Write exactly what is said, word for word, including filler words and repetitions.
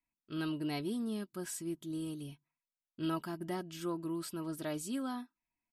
На мгновение посветлели. Но когда Джо грустно возразила,